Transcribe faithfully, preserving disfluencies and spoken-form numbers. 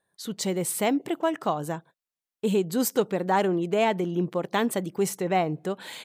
Succede sempre qualcosa. E giusto per dare un'idea dell'importanza di questo evento,